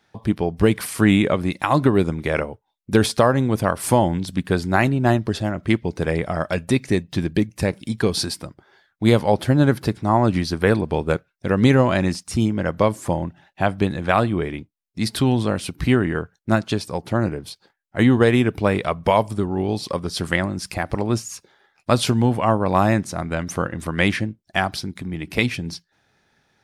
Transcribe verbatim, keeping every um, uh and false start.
people break free of the algorithm ghetto. They're starting with our phones because ninety-nine percent of people today are addicted to the big tech ecosystem. We have alternative technologies available that, that Ramiro and his team at Above Phone have been evaluating. These tools are superior, not just alternatives. Are you ready to play above the rules of the surveillance capitalists? Let's remove our reliance on them for information, apps, and communications.